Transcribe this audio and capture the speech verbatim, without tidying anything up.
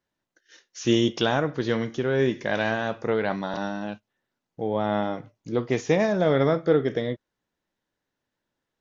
Sí, claro, pues yo me quiero dedicar a programar o a lo que sea, la verdad, pero que tenga